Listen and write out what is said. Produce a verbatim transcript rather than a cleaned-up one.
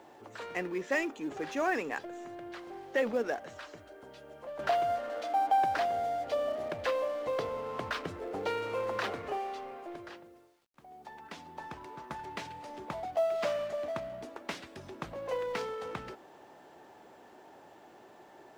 And we thank you for joining us. Stay with us.